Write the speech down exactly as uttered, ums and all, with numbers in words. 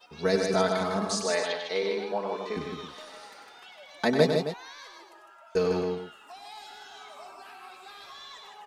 res.com slash A102. I meant it, though.